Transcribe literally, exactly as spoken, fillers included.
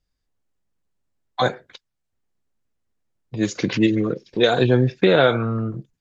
Ouais, c'est ce que tu dis. Ouais. Et, euh, J'avais fait, euh,